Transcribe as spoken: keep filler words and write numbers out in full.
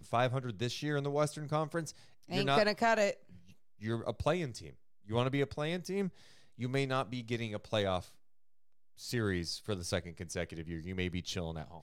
five hundred this year in the Western Conference, you're ain't not, gonna cut it. You're a play-in team. You want to be a play-in team? You may not be getting a playoff series for the second consecutive year. You may be chilling at home.